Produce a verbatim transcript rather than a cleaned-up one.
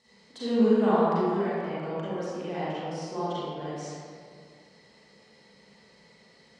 To move on, do the rectangle towards the edge of the swatching place.